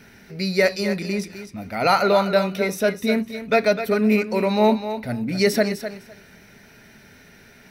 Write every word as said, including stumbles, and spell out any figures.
biyya Ingiliz magaalaa London keessatti baqattoonni Oromoo kan biyya san